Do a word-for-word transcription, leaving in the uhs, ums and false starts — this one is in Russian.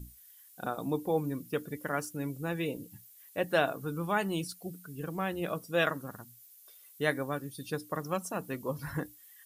Мы помним те прекрасные мгновения. Это выбивание из Кубка Германии от Вердера. Я говорю сейчас про двадцатый год.